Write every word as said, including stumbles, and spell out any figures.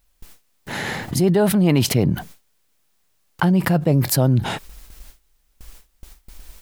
Sie dürfen hier nicht hin. Annika Bengtsson,